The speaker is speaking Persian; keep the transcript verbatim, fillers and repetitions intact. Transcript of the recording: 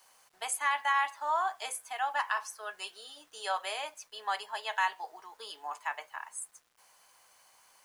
به سردردها، اضطراب افسردگی، دیابت، بیماری‌های قلب و عروقی مرتبط است.